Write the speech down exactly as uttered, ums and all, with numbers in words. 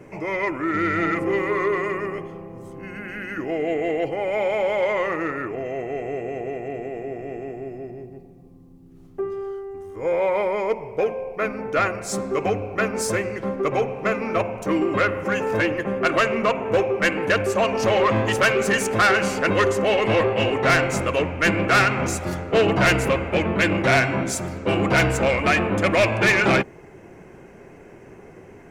The river, the Ohio, the boatmen dance, the boatmen sing, the boatmen up to everything. And when the boatman gets on shore, he spends his cash and works for more. Oh, dance, the boatmen dance. Oh, dance, the boatmen dance. Oh, dance all night till broad daylight.